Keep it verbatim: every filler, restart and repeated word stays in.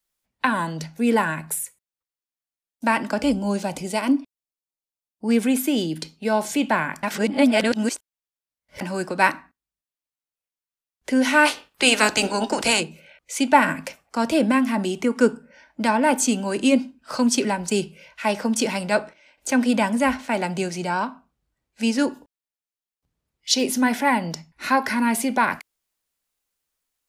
and relax. Bạn có thể ngồi và thư giãn. We've received your feedback. Phản hồi của bạn. Thứ hai, tùy vào tình huống cụ thể, feedback có thể mang hàm ý tiêu cực, đó là chỉ ngồi yên, không chịu làm gì hay không chịu hành động, trong khi đáng ra phải làm điều gì đó. Ví dụ, She's my friend, how can I sit back?